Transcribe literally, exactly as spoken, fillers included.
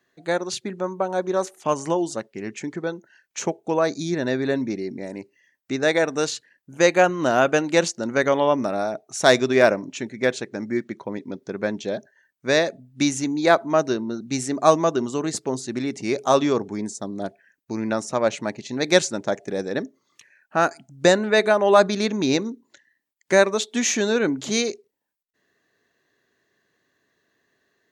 Gardaspiel ben bana biraz fazla uzak geliyor. Çünkü ben çok kolay iğrenebilen biriyim yani. Bir de kardeş veganlığa, ben gerçekten vegan olanlara saygı duyarım. Çünkü gerçekten büyük bir commitment'tır bence. Ve bizim yapmadığımız, bizim almadığımız o responsibility'yi alıyor bu insanlar bununla savaşmak için ve gerçekten takdir ederim. Ha ben vegan olabilir miyim? Kardeş düşünürüm ki